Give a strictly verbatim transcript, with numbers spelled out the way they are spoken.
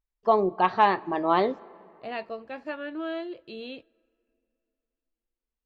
¿Con caja manual? Era con caja manual y